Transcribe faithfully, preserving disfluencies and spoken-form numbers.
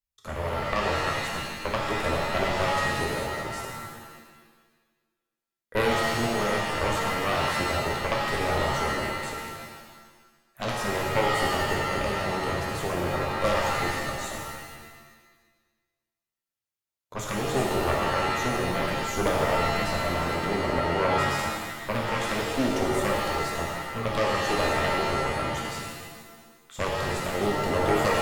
Scarolan aloittamista ovat tukevat tämänpäiväisen kirjoittamista. Ernst Moore ja Oscar Wilde-sitaatit ovat kirjailijan suomennuksia. Hältsänen Pope-sitaatit on englanninkielistä suomentanut Earth-kirjassa. Koska musiikilla on ollut suuri merkitys sydäntävän kesähämäinen tunnelman luomisessa, olen koostanut YouTube-soittamista, jonka toivon sydäntävän lukukokemuksessa. Soittamista on liittynyt